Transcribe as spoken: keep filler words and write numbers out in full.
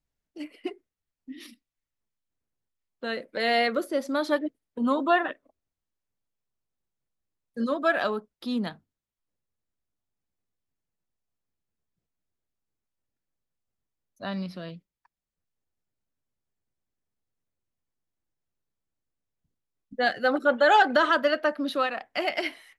طيب آه بصي، اسمها شجرة صنوبر. صنوبر او الكينا. اسألني سؤال. ده ده مخدرات ده حضرتك، مش ورق.